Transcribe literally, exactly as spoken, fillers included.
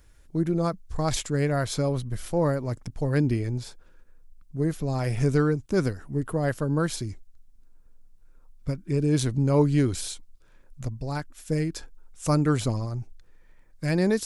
We do not prostrate ourselves before it like the poor Indians. We fly hither and thither. We cry for mercy. But it is of no use. The black fate thunders on, and in its